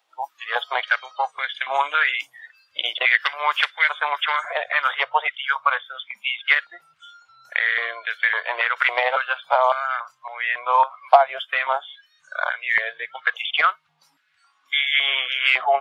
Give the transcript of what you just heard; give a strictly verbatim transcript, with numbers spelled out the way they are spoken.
y desconectar un poco de este mundo y, y llegué con mucha fuerza, mucha energía positiva para este dos mil diecisiete. Eh, desde enero primero ya estaba moviendo varios temas a nivel de competición y junto